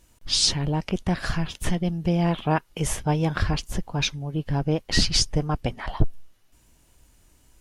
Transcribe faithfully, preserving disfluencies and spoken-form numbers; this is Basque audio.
Salaketak jartzearen beharra ezbaian jartzeko asmorik gabe sistema penala.